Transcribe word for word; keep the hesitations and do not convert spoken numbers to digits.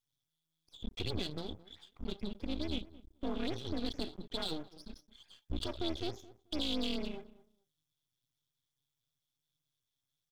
Escríbelo, porque escribir por eso debe ser escuchado. Entonces, muchas veces, eh,